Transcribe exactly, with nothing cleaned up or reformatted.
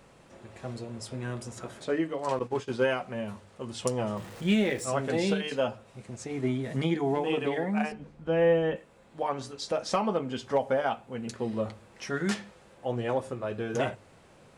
It comes on the swing arms and stuff. So you've got one of the bushes out now of the swing arm. Yes, I indeed. can see the you can see the needle roller needle, bearings, and they're ones that start. Some of them just drop out when you pull the. True. On the Elephant, they do that. Yeah.